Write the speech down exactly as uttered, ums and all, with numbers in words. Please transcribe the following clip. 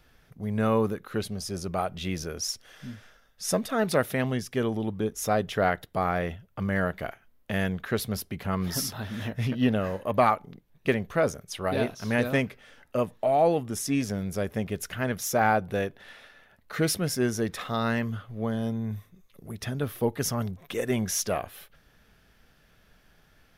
We know that Christmas is about Jesus. Mm. Sometimes our families get a little bit sidetracked by America, and Christmas becomes, you know, about getting presents, right? Yes, I mean, yeah. I think of all of the seasons, I think it's kind of sad that Christmas is a time when we tend to focus on getting stuff.